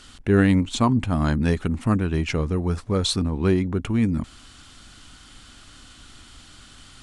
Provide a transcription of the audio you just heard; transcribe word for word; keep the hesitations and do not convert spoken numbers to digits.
During some time they confronted each other with less than a league between them.